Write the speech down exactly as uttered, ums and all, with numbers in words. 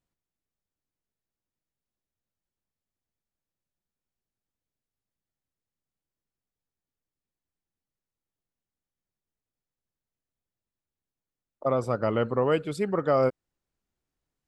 Para sacarle provecho, sí, porque